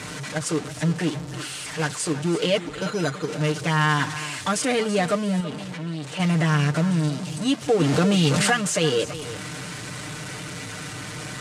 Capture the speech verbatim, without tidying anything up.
หลักสูตรอังกฤษหลักสูตร ยู เอส ก็คือหลักสูตรอเมริกาออสเตรเลียก็มีมีแคนาดาก็มีญี่ปุ่นก็มีฝรั่งเศส